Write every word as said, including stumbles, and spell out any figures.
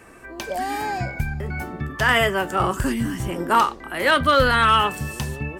誰だかわかりませんが、ありがとうございます。